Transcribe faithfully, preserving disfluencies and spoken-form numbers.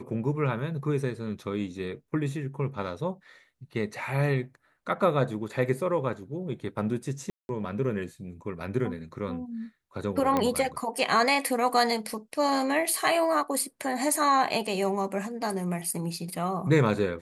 공급을 하면 그 회사에서는 저희 이제 폴리실리콘을 받아서 이렇게 잘 깎아가지고 잘게 썰어가지고 이렇게 반도체 칩으로 만들어낼 수 있는 걸 만들어내는 그런 음. 과정으로 그럼 이제 넘어가는 거죠. 거기 안에 들어가는 부품을 사용하고 싶은 회사에게 영업을 한다는 말씀이시죠? 네, 맞아요.